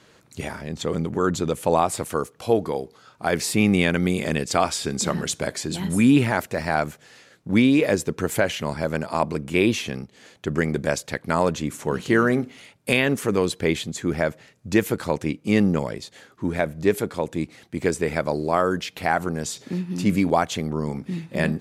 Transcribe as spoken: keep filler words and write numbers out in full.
Yeah, and so in the words of the philosopher Pogo, I've seen the enemy, and it's us in some yeah. respects, is yes. we have to have, we as the professional have an obligation to bring the best technology for hearing and for those patients who have difficulty in noise, who have difficulty because they have a large cavernous mm-hmm. T V watching room mm-hmm. and